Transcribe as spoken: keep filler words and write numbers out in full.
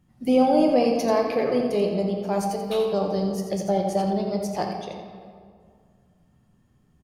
The only way to accurately date many plastic-filled buildings is by examining its packaging.